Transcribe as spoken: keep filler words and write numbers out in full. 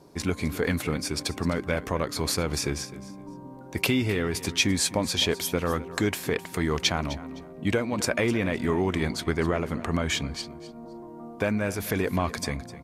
is looking for influencers to promote their products or services. The key here is to choose sponsorships that are a good fit for your channel. You don't want to alienate your audience with irrelevant promotions. Then there's affiliate marketing.